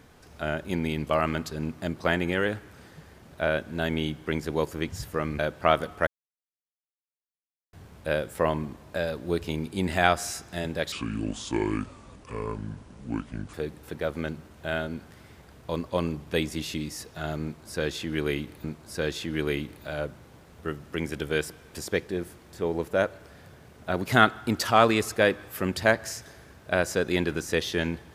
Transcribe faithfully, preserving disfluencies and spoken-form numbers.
uh, in the environment and, and planning area. Uh, NAMI brings a wealth of experience from uh, private practice, uh, from uh, working in-house and actually also um, working for, for government um, on on these issues. Um, so she really, so she really uh, brings a diverse perspective to all of that. Uh, we can't entirely escape from tax. Uh, so at the end of the session,